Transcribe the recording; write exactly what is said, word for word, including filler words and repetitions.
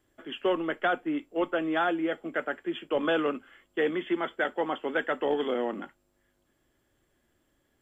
Πιστώνουμε κάτι όταν οι άλλοι έχουν κατακτήσει το μέλλον και εμείς είμαστε ακόμα στο δέκατο όγδοο αιώνα.